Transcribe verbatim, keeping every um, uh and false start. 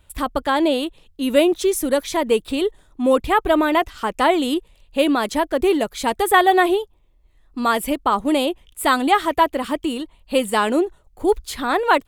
व्यवस्थापकाने इव्हेंटची सुरक्षा देखील मोठ्या प्रमाणात हाताळली हे माझ्या कधी लक्षातच आलं नाही. माझे पाहुणे चांगल्या हातात राहतील हे जाणून खूप छान वाटतंय.